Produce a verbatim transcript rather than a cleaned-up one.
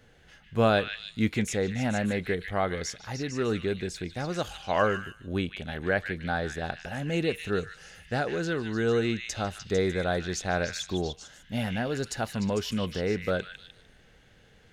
But you can say, man, I made great progress. I did really good this week. That was a hard week, and I recognize that, but I made it through. That was a really tough day that I just had at school. Man, that was a tough emotional day, but